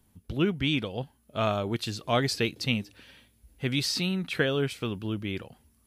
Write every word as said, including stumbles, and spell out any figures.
Blue Beetle, uh, which is August eighteenth. Have you seen trailers for the Blue Beetle?